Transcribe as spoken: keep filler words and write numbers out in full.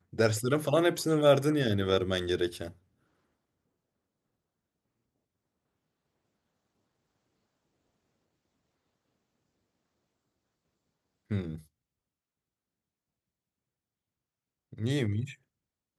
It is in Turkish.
Derslerin falan hepsini verdin yani vermen gereken. Hmm. Niyeymiş?